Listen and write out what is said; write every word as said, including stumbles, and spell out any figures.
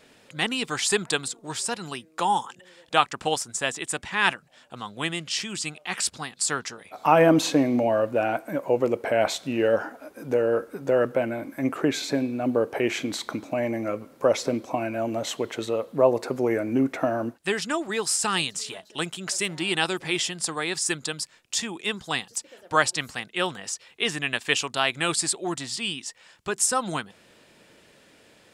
Many of her symptoms were suddenly gone. Doctor Polson says it's a pattern among women choosing explant surgery. I am seeing more of that over the past year. There, there have been an increase in number of patients complaining of breast implant illness, which is a relatively a new term. There's no real science yet linking Cindy and other patients' array of symptoms to implants. Breast implant illness isn't an official diagnosis or disease, but some women